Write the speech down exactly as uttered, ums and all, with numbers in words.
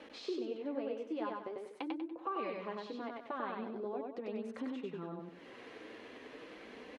She made her way to the office and inquired how she might find Lord Thring's country home.